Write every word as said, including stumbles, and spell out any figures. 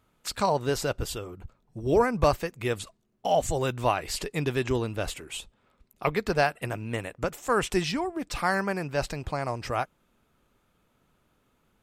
Let's call this episode, Warren Buffett Gives Awful Advice to Individual Investors. I'll get to that in a minute, but first, is your retirement investing plan on track?